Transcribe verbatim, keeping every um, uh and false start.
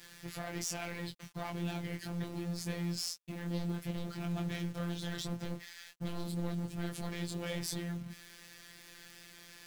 Friday, Saturdays, probably not gonna come to Wednesdays. Interview my video kind of Monday and Thursday or something. No, it's more than three or four days away, so you're